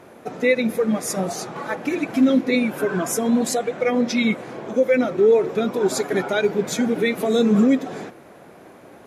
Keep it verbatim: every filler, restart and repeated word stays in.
Ter informação. Aquele que não tem informação não sabe para onde ir. O governador, tanto o secretário quanto o Silvio, vem falando muito